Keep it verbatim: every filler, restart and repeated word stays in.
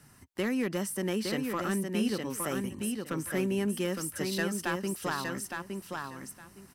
They're your destination They're your for destination unbeatable for savings, unbeatable from premium savings, gifts from to show-stopping flowers. flowers.